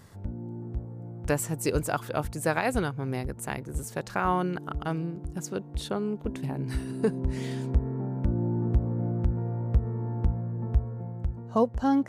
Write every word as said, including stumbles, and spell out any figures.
Das hat sie uns auch auf dieser Reise noch mal mehr gezeigt. Dieses Vertrauen, ähm, das wird schon gut werden. Hope Punk